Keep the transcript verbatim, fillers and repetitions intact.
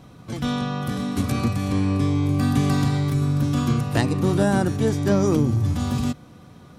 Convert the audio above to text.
Frankie pulled out a pistol.